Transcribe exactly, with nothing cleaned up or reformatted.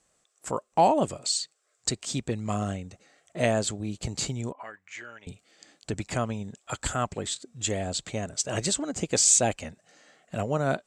for all of us to keep in mind as we continue our journey to becoming accomplished jazz pianists. And I just want to take a second and I want to